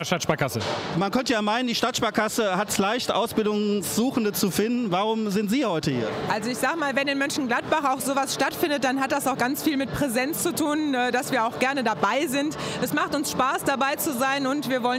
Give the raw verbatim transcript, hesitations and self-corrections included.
Stadtsparkasse. Man könnte ja meinen, die Stadtsparkasse hat es leicht, Ausbildungssuchende zu finden. Warum sind Sie heute hier? Also ich sag mal, wenn in Mönchengladbach auch sowas stattfindet, dann hat das auch ganz viel mit Präsenz zu tun, dass wir auch gerne dabei sind. Es macht uns Spaß, dabei zu sein und wir wollen